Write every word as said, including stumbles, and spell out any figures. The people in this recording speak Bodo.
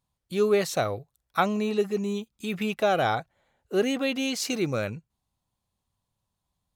इउ एस आव आंनि लोगोनि इ भि कारआ ओरैबायदि सिरिमोन!